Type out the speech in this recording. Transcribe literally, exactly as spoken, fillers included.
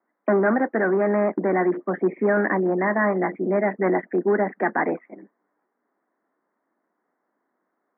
El nombre proviene de la disposición alienada en las hileras de las figuras que aparecen.